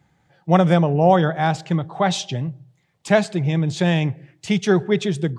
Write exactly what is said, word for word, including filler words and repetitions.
One of them, a lawyer, asked him a question, testing him and saying, "Teacher, which is the